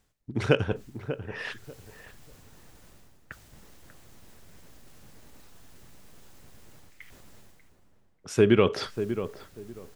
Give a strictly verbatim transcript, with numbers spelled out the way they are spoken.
Sebirot.